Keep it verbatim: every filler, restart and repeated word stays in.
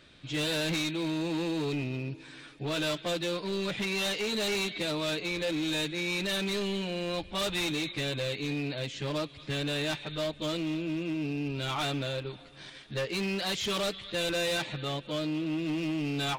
جاهلون ولقد أوحي إليك وإلى الذين من قبلك لئن أشركت ليحبطن عملك لئن أشركت ليحبطن